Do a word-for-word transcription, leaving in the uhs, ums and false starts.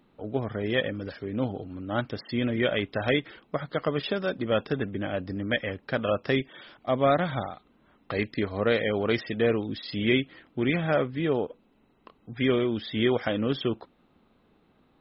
ugu horeeya ee madaxweynuhu uu mudnaanta siinayo ay tahay wax ka qabashada dhibaatada bini'aadanimo ee ka dhalatay abaaraha. qaybtii hore ee waraysi dheer uu siiyey wariyaha v o a uu siiyey waxaa inoo soo